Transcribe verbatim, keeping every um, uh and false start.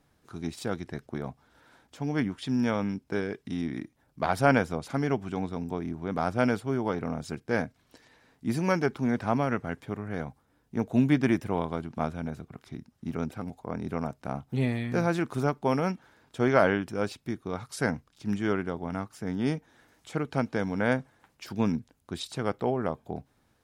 그게 시작이 됐고요. 천구백육십 년대 이 마산에서 삼 일오 부정선거 이후에 마산의 소요가 일어났을 때 이승만 대통령이 담화를 발표를 해요. 이건 공비들이 들어와가지고 마산에서 그렇게 이런 사건이 일어났다. 예. 근데 사실 그 사건은 저희가 알다시피 그 학생 김주열이라고 하는 학생이 최루탄 때문에 죽은 그 시체가 떠올랐고